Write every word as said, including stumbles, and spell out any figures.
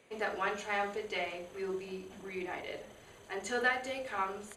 that one triumphant day we will be reunited. Until that day comes,